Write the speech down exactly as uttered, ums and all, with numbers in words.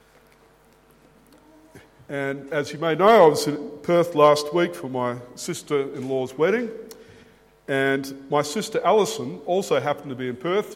And as you may know, I was in Perth last week for my sister-in-law's wedding, and my sister Alison also happened to be in Perth.